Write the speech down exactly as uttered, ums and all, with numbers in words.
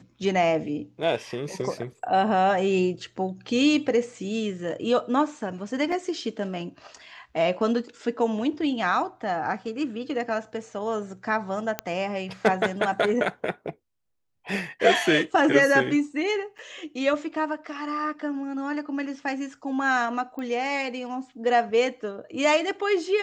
de neve. É, sim, sim, sim. Aham, uhum, e tipo, o que precisa. E, nossa, você deve assistir também. É, quando ficou muito em alta, aquele vídeo daquelas pessoas cavando a terra e fazendo uma eu sei, fazendo eu sei. a piscina, e eu ficava, caraca, mano, olha como eles fazem isso com uma, uma colher e um graveto. E aí, depois de